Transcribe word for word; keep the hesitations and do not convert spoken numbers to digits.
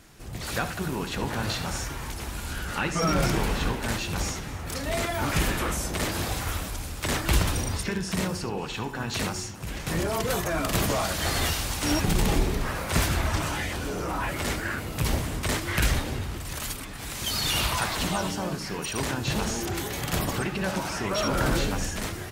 ラプトルを召喚します。アイスモンストを召喚します。ステルスネオソーを召喚します。サキキファロサウルスを召喚します。トリケラトプスを召喚します。